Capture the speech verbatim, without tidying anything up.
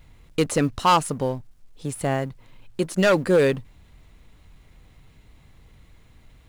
"It's impossible," he said. "It's no good."